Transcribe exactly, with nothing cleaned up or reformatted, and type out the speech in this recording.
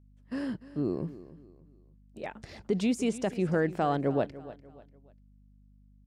Ooh. Yeah. The juiciest stuff you heard fell under what